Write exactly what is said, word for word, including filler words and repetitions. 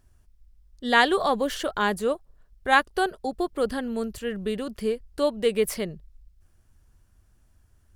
লালু অবশ্য আজও প্রাক্তন উপ প্রধানমন্ত্রীর বিরুদ্ধে তোপ দেগেছেন।